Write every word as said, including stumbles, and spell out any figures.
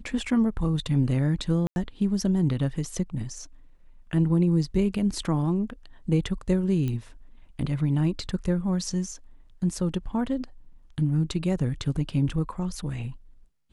Tristram reposed him there till that he was amended of his sickness. And when he was big and strong, they took their leave, and every knight took their horses, and so departed, and rode together till they came to a crossway.